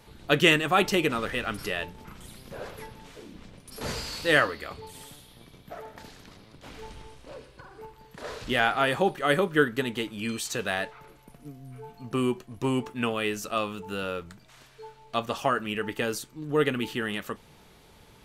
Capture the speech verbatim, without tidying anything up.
Again, if I take another hit, I'm dead. There we go. Yeah, I hope I hope you're gonna get used to that boop boop noise of the of the heart meter, because we're gonna be hearing it for